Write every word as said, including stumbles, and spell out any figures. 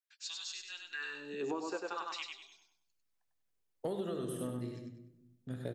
Sana şeyden e, WhatsApp'tan atayım. Olur olur, sorun değil. Bakarım.